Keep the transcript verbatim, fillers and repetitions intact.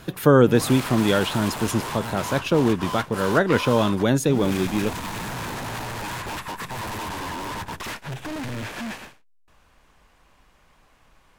For this week from the Irish Times Business Podcast Extra. We'll be back with our regular show on Wednesday when we'll be looking.